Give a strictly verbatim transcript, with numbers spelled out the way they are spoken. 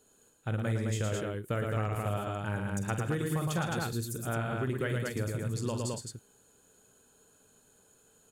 an amazing show, very proud of her, and had a really fun chat. Just, just uh, a really great interview. I think there was lots, lots of